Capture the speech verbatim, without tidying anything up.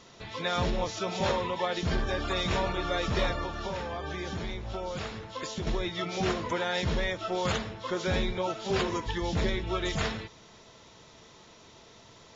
Now I want some more. Nobody put that thing on me like that before. I'll be a fiend for it. It's the way you move, but I ain't paying for it, cause I ain't no fool. If you okay with it,